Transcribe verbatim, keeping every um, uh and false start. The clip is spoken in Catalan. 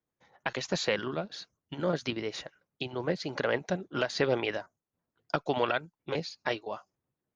Aquestes cèl·lules no es divideixen i només incrementen la seva mida, acumulant més aigua.